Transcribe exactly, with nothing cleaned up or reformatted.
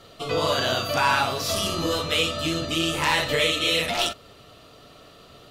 What about she will make you dehydrated?